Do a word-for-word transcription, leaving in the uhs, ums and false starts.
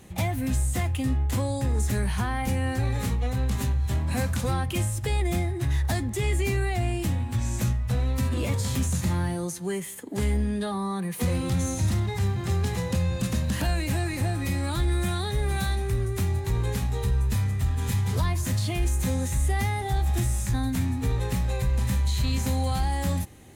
Every second pulls her higher. Her clock is spinning a dizzy race, yet she smiles with wind on her face. Hurry, hurry, hurry, run, run, run. Life's a chase till the set of the sun. She's a wild